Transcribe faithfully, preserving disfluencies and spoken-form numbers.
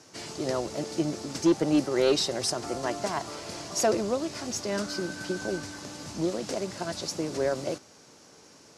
you know, in, in deep inebriation or something like that. So it really comes down to people really getting consciously aware, making